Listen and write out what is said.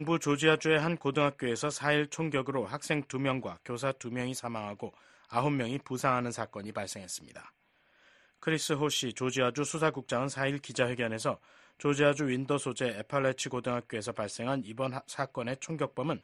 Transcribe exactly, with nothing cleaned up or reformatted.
충북 조지아주의 한 고등학교에서 사 일 총격으로 학생 두 명과 교사 두 명이 사망하고 아홉 명이 부상하는 사건이 발생했습니다. 크리스 호시 조지아주 수사국장은 사 일 기자회견에서 조지아주 윈더 소재 에팔레치 고등학교에서 발생한 이번 사건의 총격범은